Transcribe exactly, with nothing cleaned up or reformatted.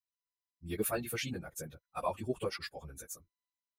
Mir gefallen die verschiedenen Akzente, aber auch die hochdeutsch gesprochenen Sätze.